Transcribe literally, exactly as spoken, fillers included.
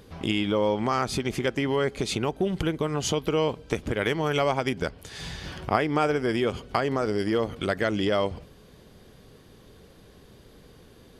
Y lo más significativo es que si no cumplen con nosotros, te esperaremos en la bajadita. Ay, madre de Dios, ay, madre de Dios, la que has liado.